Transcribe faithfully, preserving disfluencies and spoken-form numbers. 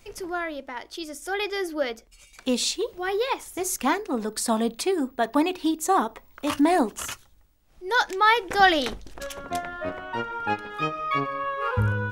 Nothing to worry about. She's as solid as wood. Is she? Why, yes. This candle looks solid too, but when it heats up, it melts. Not my dolly.